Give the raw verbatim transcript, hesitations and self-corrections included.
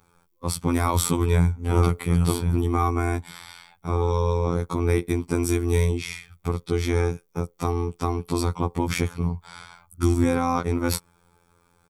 aspoň já osobně, já taky to asi vnímáme uh, jako nejintenzivnější, protože tam, tam to zaklaplo všechno. Důvěra, invest